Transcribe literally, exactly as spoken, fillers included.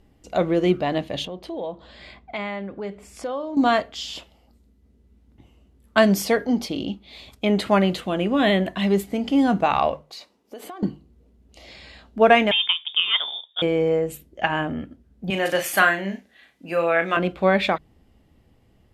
a really beneficial tool. And with so much uncertainty in twenty twenty-one, I was thinking about the sun. What I know is, um, you know, the sun, your Manipura chakra,